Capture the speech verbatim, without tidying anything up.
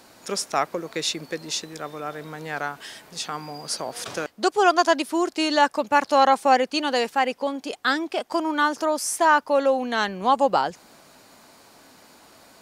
altro ostacolo che ci impedisce di lavorare in maniera, diciamo, soft. Dopo l'ondata di furti, il comparto orafo aretino deve fare i conti anche con un altro ostacolo, un nuovo balzo.